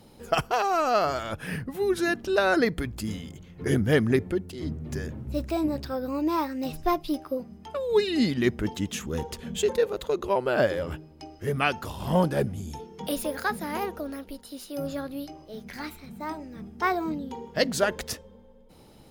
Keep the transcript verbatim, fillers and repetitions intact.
Ah ah! Vous êtes là, les petits, et même les petites. C'était notre grand-mère, n'est-ce pas, Pico? Oui, les petites chouettes, c'était votre grand-mère, et ma grande amie. Et c'est grâce à elle qu'on habite ici aujourd'hui. Et grâce à ça, on n'a pas d'ennui. Exact.